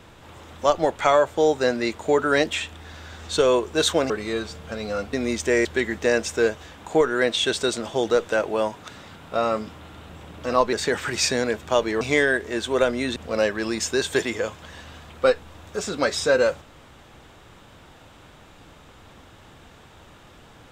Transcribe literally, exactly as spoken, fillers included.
A lot more powerful than the quarter inch. So this one already is, depending on in these days, bigger dents. The quarter inch just doesn't hold up that well. Um, and I'll be here pretty soon. If probably here is what I'm using when I release this video. But this is my setup.